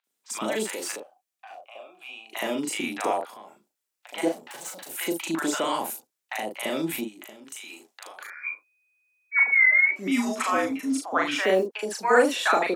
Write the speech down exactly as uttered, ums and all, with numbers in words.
Smartyface at M V M T dot com. Again, that's up to fifty percent off at M V M T dot com. Mealtime inspiration is worth shopping